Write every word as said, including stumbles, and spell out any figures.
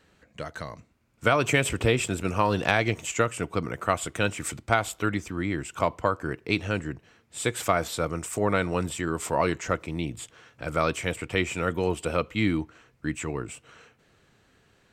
dot com. Valley Transportation has been hauling ag and construction equipment across the country for the past thirty-three years. Call Parker at eight hundred, six five seven, four nine one zero for all your trucking needs. At Valley Transportation, our goal is to help you reach yours.